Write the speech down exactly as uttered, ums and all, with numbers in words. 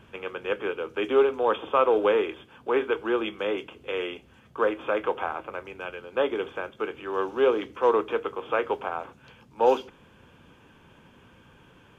and manipulative. They do it in more subtle ways, ways that really make a great psychopath, and I mean that in a negative sense, but if you're a really prototypical psychopath, most